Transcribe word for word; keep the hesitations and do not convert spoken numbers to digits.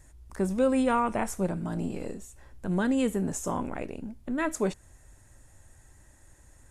Because really, y'all, that's where the money is. The money is in the songwriting. And that's where